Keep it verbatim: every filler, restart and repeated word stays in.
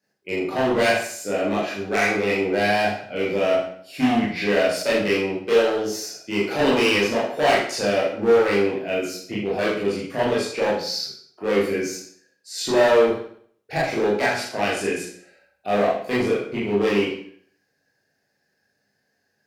in Congress, uh, much wrangling there over huge uh, spending bills. The economy is not quite uh, roaring as people hoped, as he promised. Jobs growth is slow. Petrol, gas prices are up. Things that people really